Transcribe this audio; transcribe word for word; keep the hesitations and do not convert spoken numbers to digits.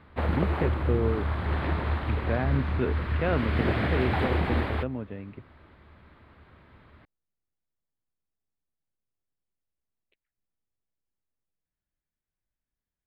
ठीक है तो एग्जाम्स क्या मतलब एक हफ्ते में ख़त्म हो जाएंगे?